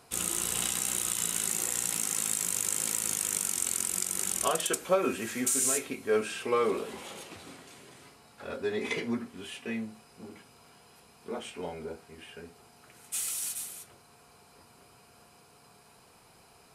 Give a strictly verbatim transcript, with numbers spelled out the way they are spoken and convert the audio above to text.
I suppose if you could make it go slowly, uh, then it, it would, the steam would last longer, you see.